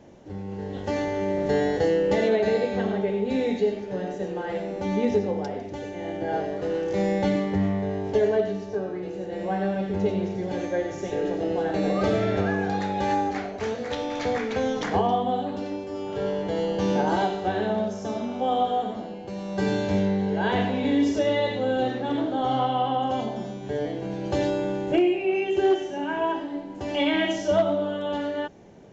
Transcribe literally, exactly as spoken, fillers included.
Anyway, they become like a huge influence in my musical life, and uh, they're legends for a reason, and Wynonna continues to be one of the greatest singers on the planet. Mama, I found someone like you said would come along. He's a sight and so